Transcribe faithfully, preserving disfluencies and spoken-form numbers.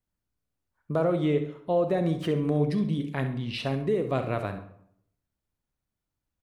برای آدمی که موجودی اندیشنده و روان